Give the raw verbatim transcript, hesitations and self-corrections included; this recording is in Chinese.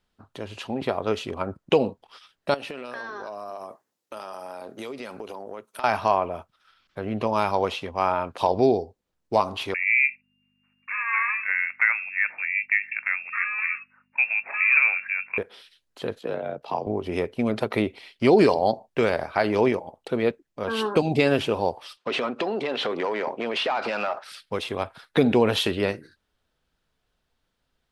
就是从小都喜欢动，但是呢，啊，我呃有一点不同，我爱好了，呃运动爱好，我喜欢跑步、网球。这这跑步这些，因为它可以游泳，对，还游泳，特别呃嗯冬天的时候，我喜欢冬天的时候游泳，因为夏天呢，我喜欢更多的时间